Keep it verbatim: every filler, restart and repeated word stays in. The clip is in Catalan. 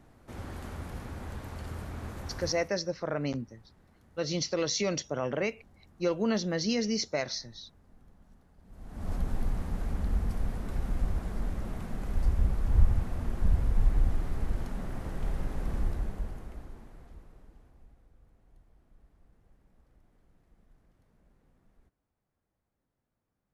Les casetes de ferramentes, les instal·lacions per al reg i algunes masies disperses.